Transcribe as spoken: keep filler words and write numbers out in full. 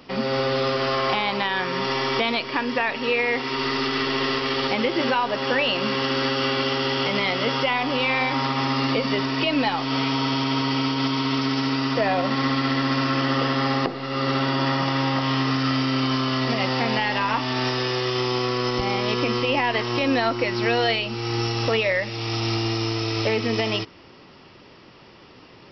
And um, then it comes out here, and this is all the cream. And then this down here is the skim milk. So I'm going to turn that off. And you can see how the skim milk is really clear. There isn't any